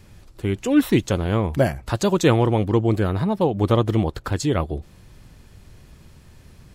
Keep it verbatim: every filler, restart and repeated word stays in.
되게 쫄 수 있잖아요. 네. 다짜고짜 영어로 막 물어보는데 나는 하나도 못 알아들으면 어떡하지? 라고.